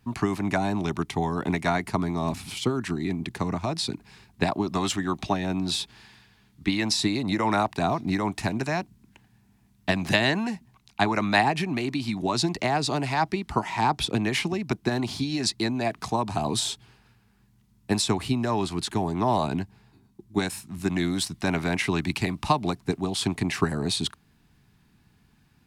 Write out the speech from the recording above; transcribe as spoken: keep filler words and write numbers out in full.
proven guy in Liberatore and a guy coming off of surgery in Dakota Hudson. That w- those were your plans B and C, and you don't opt out and you don't tend to that. And then I would imagine maybe he wasn't as unhappy, perhaps initially, but then he is in that clubhouse, and so he knows what's going on with the news that then eventually became public that Wilson Contreras is